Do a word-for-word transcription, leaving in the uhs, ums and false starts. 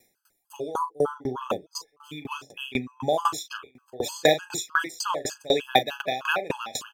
four scoring runs. He was a monster for seven straight starts until he had that bad eye last week.